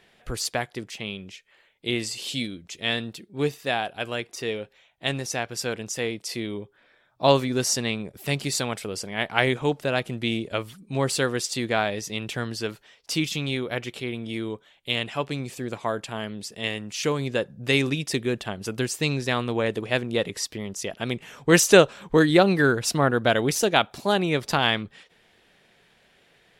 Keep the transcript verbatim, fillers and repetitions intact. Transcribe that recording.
perspective change is huge. And with that, I'd like to end this episode and say to all of you listening, thank you so much for listening. I, I hope that I can be of more service to you guys in terms of teaching you, educating you, and helping you through the hard times and showing you that they lead to good times, that there's things down the way that we haven't yet experienced yet. I mean, we're still, we're younger, smarter, better. We still got plenty of time